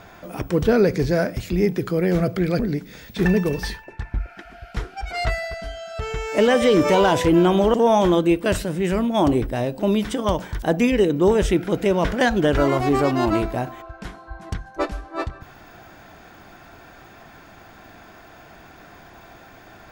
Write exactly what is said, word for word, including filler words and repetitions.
Apoyarle que ya el cliente correvano aprire il negozio. E la gente là si innamorò di questa fisarmonica e cominciò a dire dove si poteva prendere la fisarmonica.